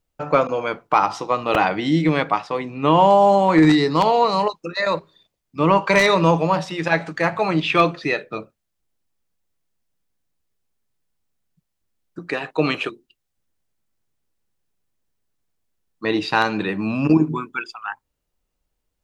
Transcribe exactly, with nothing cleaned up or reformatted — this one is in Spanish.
Cuando me pasó, cuando la vi, que me pasó, y no, yo dije, no, no lo creo, no lo creo, no, ¿cómo así? O sea, tú quedas como en shock, ¿cierto? Tú quedas como en shock. Melisandre, muy buen personaje.